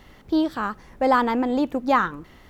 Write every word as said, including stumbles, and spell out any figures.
พี่คะเวลานั้นมันรีบทุกอย่าง